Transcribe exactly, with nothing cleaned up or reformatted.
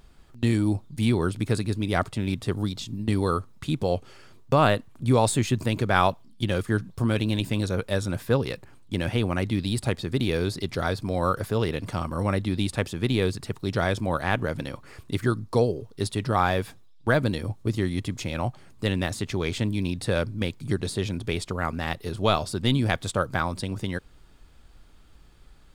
new viewers because it gives me the opportunity to reach newer people. But you also should think about, you know, if you're promoting anything as a as an affiliate, you know, hey, when I do these types of videos, it drives more affiliate income, or when I do these types of videos, it typically drives more ad revenue. If your goal is to drive revenue with your YouTube channel, then in that situation, you need to make your decisions based around that as well. So then you have to start balancing within your